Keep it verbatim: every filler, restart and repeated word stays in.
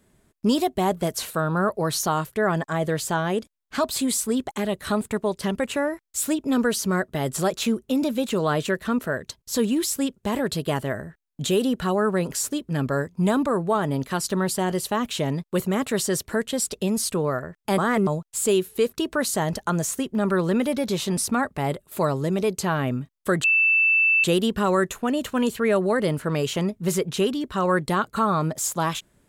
Need a bed that's firmer or softer on either side? Helps you sleep at a comfortable temperature? Sleep Number Smart Beds let you individualize your comfort, so you sleep better together. J D Power ranks Sleep Number number one in customer satisfaction with mattresses purchased in-store. And now, save fifty percent on the Sleep Number Limited Edition Smart Bed for a limited time. For J D Power twenty twenty-three award information, visit j d power dot com slash